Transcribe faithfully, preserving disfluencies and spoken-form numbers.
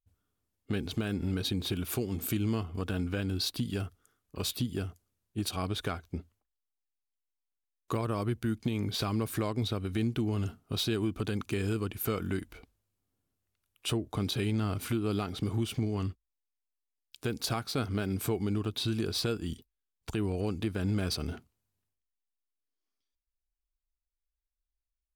mens manden med sin telefon filmer, hvordan vandet stiger og stiger i trappeskakten. Godt oppe i bygningen samler flokken sig ved vinduerne og ser ud på den gade, hvor de før løb. To containere flyder langs med husmuren. Den taxa, manden få minutter tidligere sad i, driver rundt i vandmasserne.